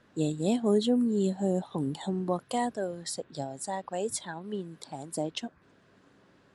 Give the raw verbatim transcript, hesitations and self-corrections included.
爺爺好鍾意去紅磡獲嘉道食油炸鬼炒麵艇仔粥